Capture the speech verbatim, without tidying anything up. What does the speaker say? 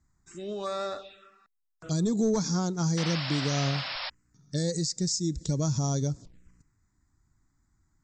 anigu waxaan ahay rabbiga ee iska siib kabahaaga